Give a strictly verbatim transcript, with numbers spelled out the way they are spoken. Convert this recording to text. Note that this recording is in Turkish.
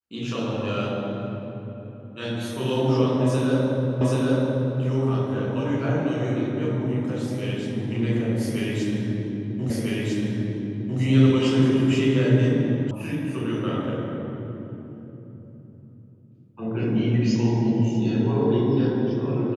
İnşallah ya. Yani psikoloğum şu an mesela mesela diyor kanka, arıyor, her gün arıyor beni. Ya bugün kaç sigara içtin? Bugün ne kadar sigara içtin? Bugün sigara içtin. Bugün ya da başına kötü bir şey geldi. Sürekli soruyor kanka. Kanka iyi bir psikolog bulmuşsun ya. Bu arada benim de yaklaşık olarak